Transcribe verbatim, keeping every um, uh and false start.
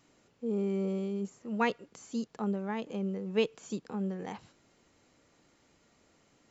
is white seat on the right and the red seat on the left